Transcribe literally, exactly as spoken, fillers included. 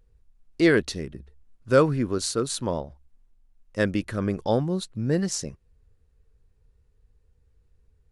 irritated, though he was so small, and becoming almost menacing.